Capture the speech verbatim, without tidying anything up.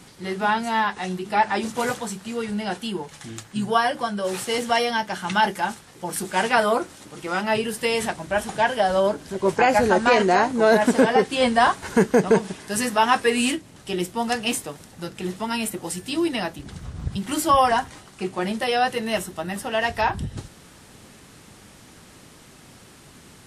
les van a, a indicar, hay un polo positivo y un negativo. Uh-huh. Igual cuando ustedes vayan a Cajamarca por su cargador, porque van a ir ustedes a comprar su cargador, a comprarse a Cajamarca, en la tienda, ¿no? comprarse a la tienda, ¿no? Entonces van a pedir que les pongan esto, que les pongan este positivo y negativo. Incluso ahora que el cuarenta ya va a tener su panel solar acá,